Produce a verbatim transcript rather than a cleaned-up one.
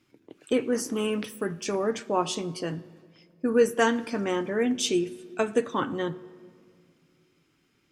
It was named for George Washington, who was then Commander-in-Chief of the continent.